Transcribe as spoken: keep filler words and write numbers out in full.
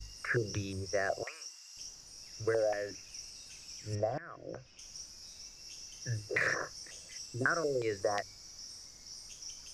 to be that lane. Whereas now, not only is that